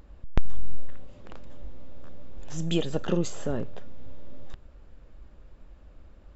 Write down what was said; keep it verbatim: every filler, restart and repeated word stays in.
сбер закрой сайт